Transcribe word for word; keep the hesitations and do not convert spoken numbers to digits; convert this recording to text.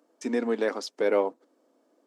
sin ir muy lejos, pero